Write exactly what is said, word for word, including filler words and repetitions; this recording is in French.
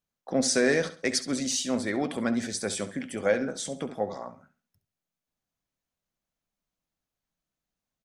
Concerts, expositions et autres manifestations culturelles sont au programme.